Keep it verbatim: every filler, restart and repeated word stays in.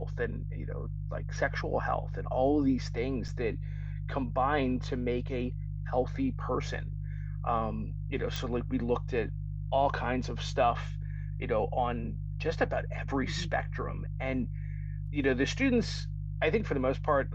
and, you know, like sexual health and all of these things that combine to make a healthy person. Um, you know, so like we looked at all kinds of stuff, you know, on just about every mm-hmm. spectrum. And, you know, the students, I think for the most part,